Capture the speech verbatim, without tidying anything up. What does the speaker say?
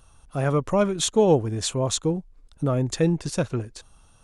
I have a private score with this rascal, and I intend to settle it.